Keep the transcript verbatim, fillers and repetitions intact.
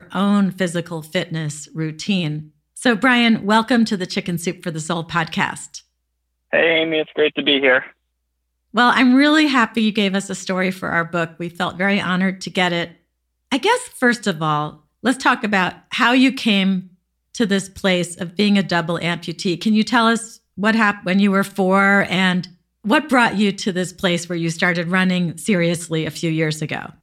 own physical fitness routine. So Brian, welcome to the Chicken Soup for the Soul podcast. Hey, Amy, it's great to be here. Well, I'm really happy you gave us a story for our book. We felt very honored to get it. I guess, first of all, let's talk about how you came to this place of being a double amputee. Can you tell us what happened when you were four and what brought you to this place where you started running seriously a few years ago?